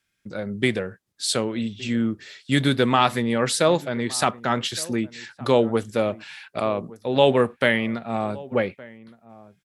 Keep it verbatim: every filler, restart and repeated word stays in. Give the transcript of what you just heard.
and bitter. So you you do the math in yourself, and you subconsciously go with the uh, lower pain uh, way.